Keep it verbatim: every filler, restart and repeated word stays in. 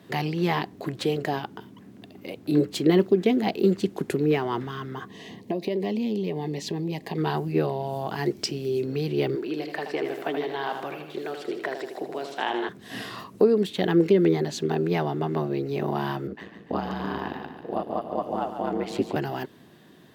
Angalia kujenga nchi. Na ni kujenga nchi kutumia wamama. Na ukiangalia ile wamesimamia kama huyo Auntie Miriam, ile kazi amefanya na Aboriginals ni kazi kubwa sana. Huyu msichana mwingine mwenye anasimamia wamama wenye wa wa wa wa wameshikwa na wa